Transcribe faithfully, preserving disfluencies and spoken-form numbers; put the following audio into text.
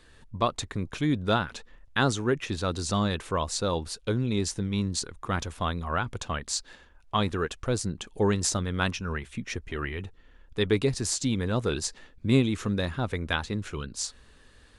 but to conclude that, as riches are desired for ourselves only as the means of gratifying our appetites, either at present or in some imaginary future period, they beget esteem in others merely from their having that influence.